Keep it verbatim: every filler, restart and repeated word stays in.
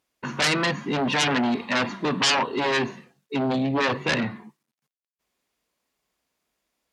As famous in Germany as football is in the U S A.